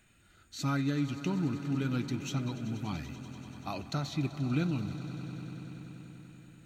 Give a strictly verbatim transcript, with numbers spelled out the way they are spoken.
Sa ia i tonu le pulenga i te usanga o mawai, a o tasi le pulenga